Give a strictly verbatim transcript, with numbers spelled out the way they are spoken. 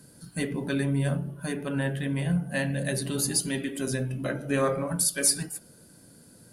Hypokalemia, hypernatremia, and acidosis may be present, but they are not specific.